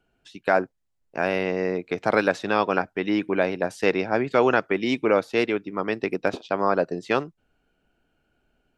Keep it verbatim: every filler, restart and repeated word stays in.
musical eh, que está relacionado con las películas y las series. ¿Has visto alguna película o serie últimamente que te haya llamado la atención?